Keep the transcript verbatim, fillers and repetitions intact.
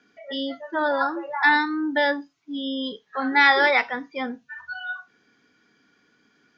y Sodom han versionado la canción.